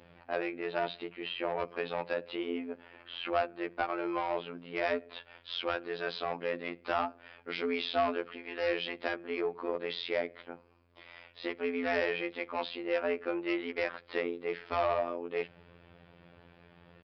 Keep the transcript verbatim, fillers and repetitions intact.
avec des institutions représentatives, soit des parlements ou diètes, soit des assemblées d'État, jouissant de privilèges établis au cours des siècles. Ces privilèges étaient considérés comme des libertés des forts ou des